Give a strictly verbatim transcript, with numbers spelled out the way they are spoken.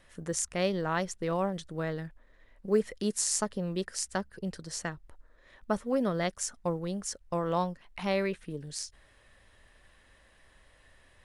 the scale lies the orange dweller, with its sucking beak stuck into the sap, but with no legs or wings or long, hairy phallus.